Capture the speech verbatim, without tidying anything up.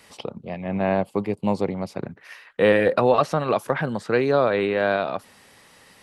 أصلا يعني أنا في وجهة نظري مثلا، آه، هو أصلا الأفراح المصرية هي